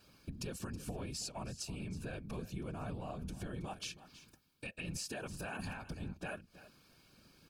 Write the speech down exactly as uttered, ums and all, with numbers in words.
different voice on a team that both you and I loved very much. Instead of that happening, that